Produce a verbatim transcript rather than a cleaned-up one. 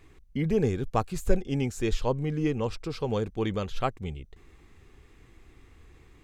ইডেনের পাকিস্তান ইনিংসে সব মিলিয়ে নষ্ট সময়ের পরিমাণ ষাট মিনিট